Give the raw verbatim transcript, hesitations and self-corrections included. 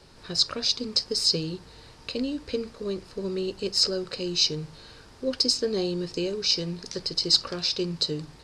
has crashed into the sea. Can you pinpoint for me its location? What is the name of the ocean that it is crashed into?